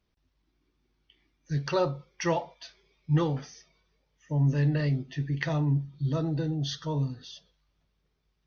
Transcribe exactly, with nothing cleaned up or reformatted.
The club dropped "North" from their name to become London Skolars.